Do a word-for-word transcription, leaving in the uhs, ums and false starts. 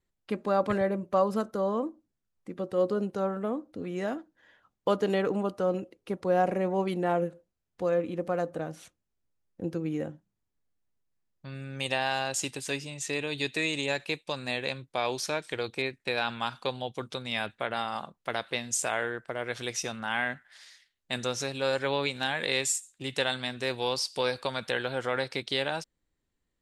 que pueda poner en pausa todo, tipo todo tu entorno, tu vida, o tener un botón que pueda rebobinar, poder ir para atrás en tu vida. Mm, Mira, si te soy sincero, yo te diría que poner en pausa creo que te da más como oportunidad para, para pensar, para reflexionar. Entonces, lo de rebobinar es literalmente vos podés cometer los errores que quieras